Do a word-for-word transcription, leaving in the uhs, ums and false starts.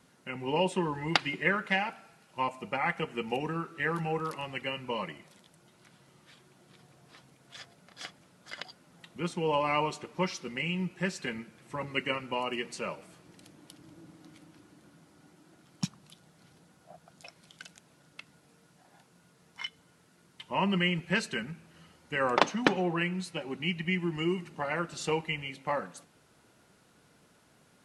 And we'll also remove the air cap off the back of the motor, air motor on the gun body. This will allow us to push the main piston from the gun body itself. On the main piston, there are two O-rings that would need to be removed prior to soaking these parts.